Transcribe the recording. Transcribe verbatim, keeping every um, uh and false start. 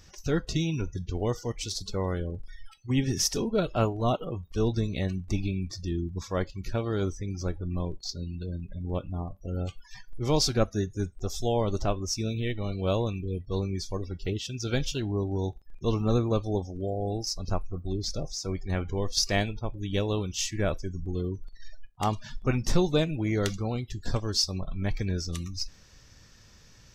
thirteen of the Dwarf Fortress tutorial. We've still got a lot of building and digging to do before I can cover things like the moats and, and, and whatnot. But uh, we've also got the, the, the floor or the top of the ceiling here going well, and uh, building these fortifications. Eventually we'll, we'll build another level of walls on top of the blue stuff, so we can have dwarfs stand on top of the yellow and shoot out through the blue. Um, but until then, we are going to cover some mechanisms.